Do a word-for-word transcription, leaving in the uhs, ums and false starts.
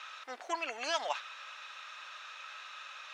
มึงพูดไม่รู้เรื่องวะ